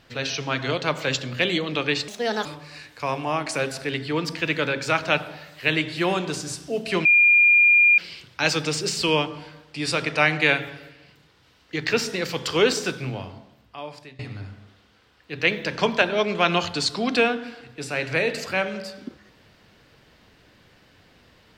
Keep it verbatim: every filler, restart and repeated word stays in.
vielleicht schon mal gehört habt, vielleicht im Rallye-Unterricht. Früher noch. Karl Marx als Religionskritiker, der gesagt hat, Religion, das ist Opium. Also das ist so dieser Gedanke, ihr Christen, ihr vertröstet nur auf den Himmel. Ihr denkt, da kommt dann irgendwann noch das Gute, ihr seid weltfremd.